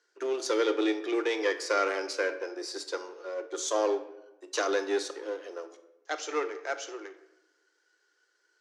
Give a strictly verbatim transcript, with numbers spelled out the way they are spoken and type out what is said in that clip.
tools available, including X R, handset, and the system uh, to solve the challenges. Uh, you know. Absolutely, absolutely.